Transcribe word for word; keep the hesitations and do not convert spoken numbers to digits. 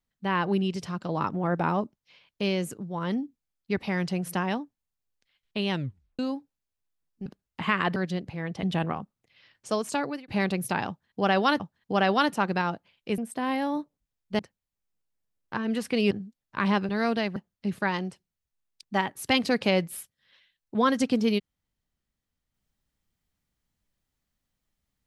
that we need to talk a lot more about is one, your parenting style, and two, had urgent parent in general. So let's start with your parenting style. What I want to what I want to talk about is style that I'm just going to use. I have a neurodivergent a friend that spanked her kids, wanted to continue